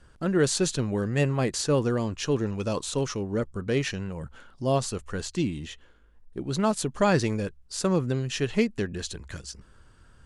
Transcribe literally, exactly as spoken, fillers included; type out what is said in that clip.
Under a system where men might sell their own children without social reprobation or loss of prestige, it was not surprising that some of them should hate their distant cousin.